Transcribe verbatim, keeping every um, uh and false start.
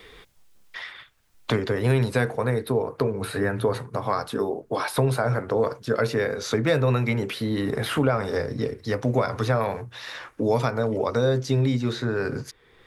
对对，因为你在国内做动物实验做什么的话，就哇松散很多，就而且随便都能给你批，数量也也也不管，不像我，反正我的经历就是